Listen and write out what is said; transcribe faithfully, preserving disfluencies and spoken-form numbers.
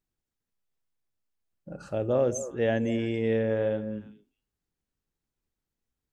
خلاص يعني. آم،